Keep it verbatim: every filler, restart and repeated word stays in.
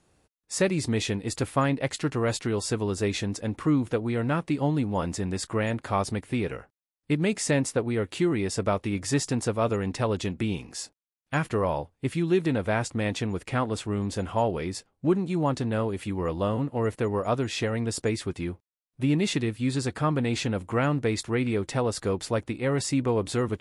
SETI's mission is to find extraterrestrial civilizations and prove that we are not the only ones in this grand cosmic theater. It makes sense that we are curious about the existence of other intelligent beings. After all, if you lived in a vast mansion with countless rooms and hallways, wouldn't you want to know if you were alone or if there were others sharing the space with you? The initiative uses a combination of ground-based radio telescopes like the Arecibo Observatory